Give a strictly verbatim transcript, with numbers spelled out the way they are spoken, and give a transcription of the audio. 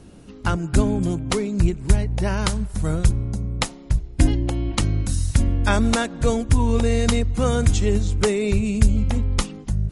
I'm gonna bring it right down front. I'm not gonna pull any punches, baby.